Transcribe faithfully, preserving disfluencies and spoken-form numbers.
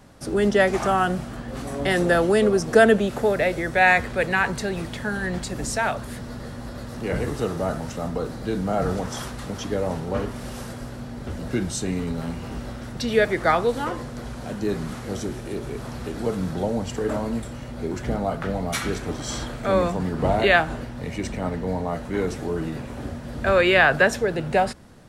Wind jackets on, and the wind was gonna be, quote, at your back, but not until you turned to the south. Yeah, it was at our back most of the time, but it didn't matter once once you got on the lake. You couldn't see anything. Did you have your goggles on? I didn't, because it, it, it, it wasn't blowing straight on you. It was kind of like going like this because it's coming oh, from your back. Yeah. And it's just kind of going like this where you... Oh, yeah, that's where the dust...